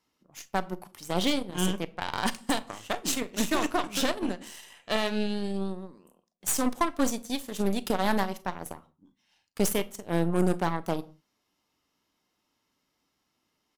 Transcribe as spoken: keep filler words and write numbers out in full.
je suis pas beaucoup plus âgée, mmh. c'était pas, je, je suis encore jeune. Euh, si on prend le positif, je me dis que rien n'arrive par hasard, que cette euh, monoparentalité